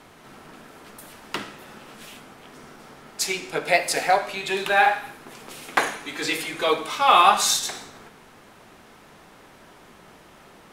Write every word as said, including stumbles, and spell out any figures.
Teat pipette to help you do that, because if you go past